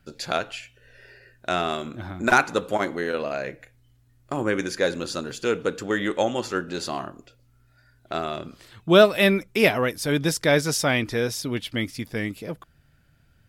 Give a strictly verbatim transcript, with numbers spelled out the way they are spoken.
a touch. Um, uh-huh. Not to the point where you're like, oh, maybe this guy's misunderstood, but to where you almost are disarmed. Um, well, and yeah, right. So this guy's a scientist, which makes you think,